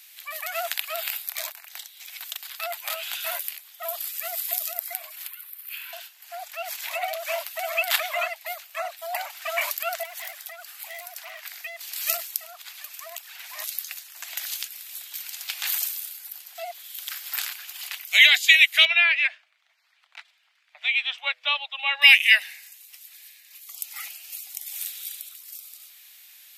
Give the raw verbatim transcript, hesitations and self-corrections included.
I got seen it coming at you. I think he just went double to my right here.